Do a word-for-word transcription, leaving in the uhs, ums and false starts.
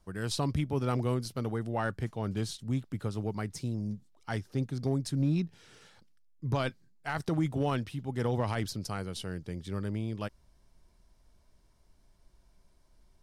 where there are some people that I'm going to spend a waiver wire pick on this week because of what my team I think is going to need. But after week one, people get overhyped sometimes on certain things. You know what I mean? Like,